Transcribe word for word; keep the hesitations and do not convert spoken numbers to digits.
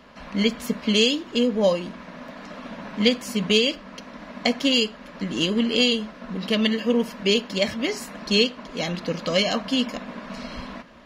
let's play a واي. let's bake a cake الاي والاي. بنكمل الحروف. bake يخبز، كيك يعني تورتايه او كيكه.